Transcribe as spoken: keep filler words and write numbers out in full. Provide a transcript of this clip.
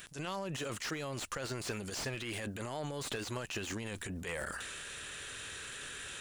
The knowledge of Trion's presence in the vicinity had been almost as much as Rena could bear.